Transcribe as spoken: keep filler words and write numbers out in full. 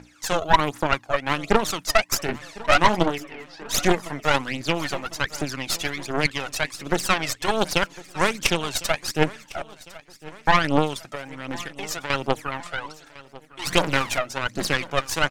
Talk one oh five point nine. You can also text him. Uh, normally, Stuart from Burnley, he's always on the text, isn't he, Stuart? He's a regular texter. But this time his daughter, Rachel, has texted. Uh, Brian Laws, the Burnley manager, is available for Anfield. He's got no chance, I have to say. But uh,